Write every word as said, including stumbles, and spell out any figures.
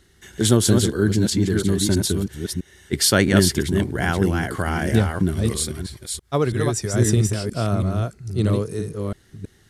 There's no sense of urgency. There's no sense of excitement. Yes, there's no rally cry. Yeah, no, I, I would agree with you. I think, um, uh, you know, it, or